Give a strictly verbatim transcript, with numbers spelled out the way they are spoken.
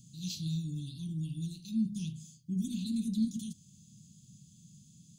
احلى ولا اروع ولا امتع وبنى عالمي جدا ممكن